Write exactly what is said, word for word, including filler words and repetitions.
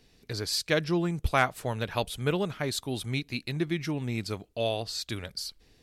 is a scheduling platform that helps middle and high schools meet the individual needs of all students.